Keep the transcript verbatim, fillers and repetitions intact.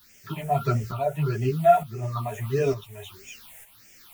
Clima temperat i benigne durant la majoria dels mesos.